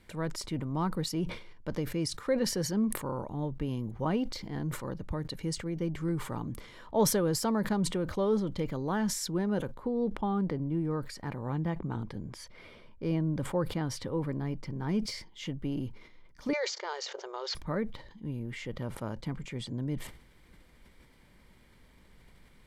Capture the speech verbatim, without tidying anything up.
threats to democracy, but they faced criticism for all being white and for the parts of history they drew from. Also, as summer comes to a close, we'll take a last swim at a cool pond in New York's Adirondack Mountains. In the forecast overnight tonight, should be clear skies for the most part. You should have uh, temperatures in the mid